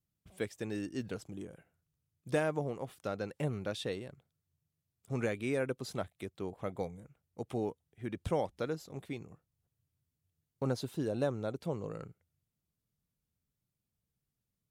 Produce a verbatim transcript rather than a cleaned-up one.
uppväxten i idrottsmiljöer. Där var hon ofta den enda tjejen. Hon reagerade på snacket och jargongen och på hur det pratades om kvinnor. Och när Sofia lämnade tonåren